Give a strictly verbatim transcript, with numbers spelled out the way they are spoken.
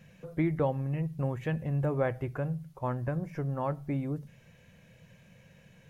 The predominant notion in the Vatican: condoms should not be used.